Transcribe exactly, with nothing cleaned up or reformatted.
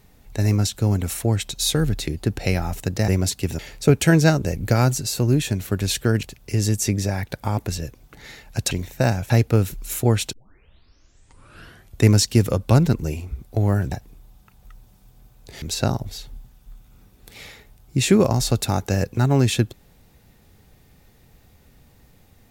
then they must go into forced servitude to pay off the debt they must give them. So it turns out that God's solution for discouragement is its exact opposite. A theft type of forced, they must give abundantly, or that themselves. Yeshua also taught that not only should